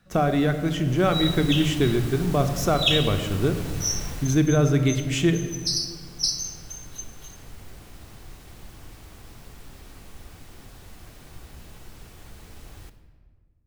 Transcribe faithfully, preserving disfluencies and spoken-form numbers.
Tarihi yaklaşınca Amerika Birleşik Devletleri'nin baskısı artmaya başladı. Biz de biraz da geçmişi